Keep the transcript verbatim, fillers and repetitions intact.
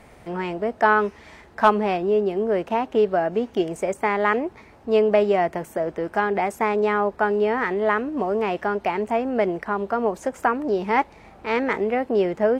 Hoàng với con không hề như những người khác khi vợ biết chuyện sẽ xa lánh. Nhưng bây giờ thật sự tụi con đã xa nhau, con nhớ ảnh lắm. Mỗi ngày con cảm thấy mình không có một sức sống gì hết, ám ảnh rất nhiều thứ